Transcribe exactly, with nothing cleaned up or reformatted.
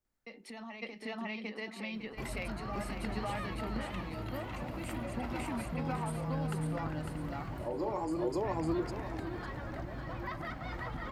Tren hareket, tren hareket etmeyince şey, ısıtıcılar da çalışmıyordu. Çok üşümüş, çok üşümüştü ve hasta olduk sonrasında. O zaman hazırlık. O zaman hazırlık.